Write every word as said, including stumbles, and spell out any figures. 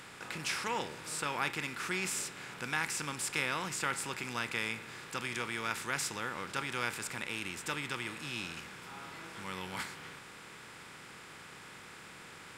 control. So I can increase the maximum scale. He starts looking like a W W F wrestler, or W W F is kind of eighties. W W E, more a little more.